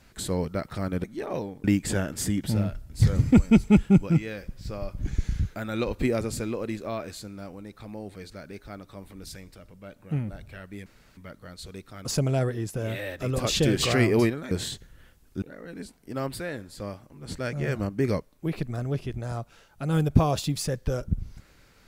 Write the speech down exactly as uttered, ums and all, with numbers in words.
So that kind of, yo, leaks out and seeps mm. out at certain points. But yeah, so, and a lot of people, as I said, a lot of these artists and that, when they come over, it's like they kind of come from the same type of background, mm. like Caribbean background. So they kind of. Similarities there. Yeah, they a lot touch of it straight away. Like, just, you know what I'm saying? So I'm just like, yeah, uh, man, big up. Wicked, man, wicked. Now, I know in the past you've said that